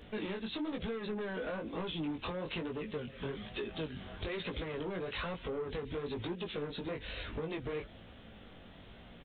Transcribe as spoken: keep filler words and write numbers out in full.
Yeah, there's so many players in there. Um, obviously, you call kind of the, the, the, the players can play anywhere. Like half forward, they play a good defensively when they break.